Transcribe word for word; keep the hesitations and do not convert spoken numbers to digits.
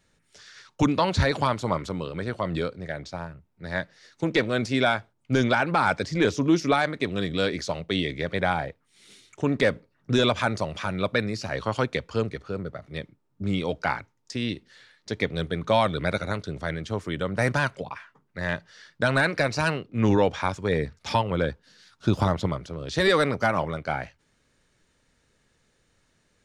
คุณต้องใช้ความสม่ำเสมอไม่ใช่ความเยอะในการสร้างนะฮะคุณเก็บเงินทีละหนึ่งล้านบาทแต่ที่เหลือสุรุ่ยสุร่ายไม่เก็บเงินอีกเลยอีกสองปีอย่างเงี้ยไม่ได้คุณเก็บเดือนละพันสองพันแล้วเป็นนิสัยค่อยๆเก็บเพิ่มเก็บเพิ่มไปแบบนี้มีโอกาสที่จะเก็บเงินเป็นก้อนหรือแม้แต่กระทั่งถึง financial freedom ได้มากกว่านะฮะดังนั้นการสร้าง neural pathway ท่องไว้เลยคือความสม่ำเสมอเช่นเดียวกันกับการออกกำลังกาย